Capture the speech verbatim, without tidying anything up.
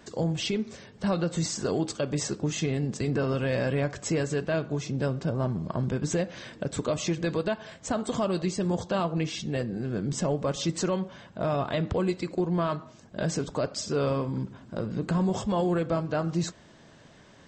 ომში თავდაცვის უწყების გუშინ წინდელ რეაქციაზე და გუშინდელ მთელ ამ ამბებზე, რაც უკავშირდებოდა. სამწუხაროდ ისე მოხდა აღნიშნე საუბარშიც, რომ ამ პოლიტიკურმა, ასე ვთქვათ, გამოხმაურებამ და ამ